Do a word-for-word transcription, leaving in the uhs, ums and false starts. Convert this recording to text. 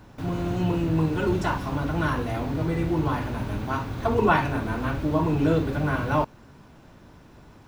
มึงมึงมึงก็รู้จักเขามาตั้งนานแล้วมึงก็ไม่ได้วุ่นวายขนาดนั้นปะถ้าวุ่นวายขนาดนั้นนะกูว่ามึงเลิกไปตั้งนานแล้ว